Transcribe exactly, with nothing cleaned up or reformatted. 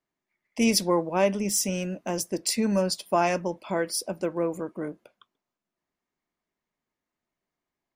These were widely seen as the two most viable parts of the rover group.